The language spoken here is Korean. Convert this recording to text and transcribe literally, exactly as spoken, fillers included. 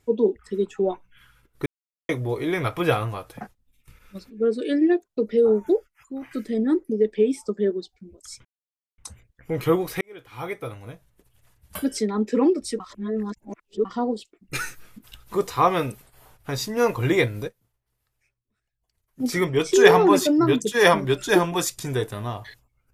저도 되게 좋아. 뭐 일렉 나쁘지 않은 것 같아. 맞아. 그래서 일렉도 배우고 그것도 되면 이제 베이스도 배우고 싶은 거지. 그럼 결국 세 개를 다 하겠다는 거네? 그렇지. 난 드럼도 치고 하고 싶어. 그거 다 하면 한 십 년 걸리겠는데? 지금 몇 주에 한 번씩 몇 주에 한 몇 주에 한 번 시킨다 했잖아.